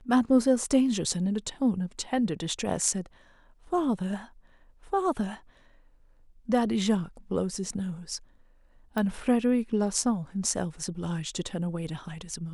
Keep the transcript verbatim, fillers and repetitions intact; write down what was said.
Mademoiselle Stangerson, in a tone of tender distress, said, "Father, father." Daddy Jacques blows his nose, and Frederic Larsan himself is obliged to turn away to hide his emotion.